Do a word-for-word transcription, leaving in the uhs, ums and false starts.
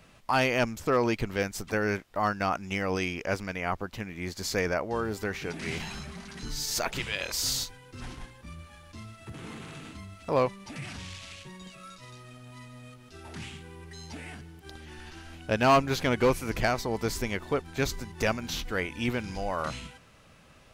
I am thoroughly convinced that there are not nearly as many opportunities to say that word as there should be. Succubus! Hello. And now I'm just going to go through the castle with this thing equipped just to demonstrate even more.